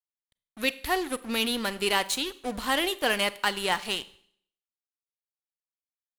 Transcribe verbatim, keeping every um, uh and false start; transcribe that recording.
विठ्ठल रुक्मिणी मंदिराची उभारणी करण्यात आली आहे.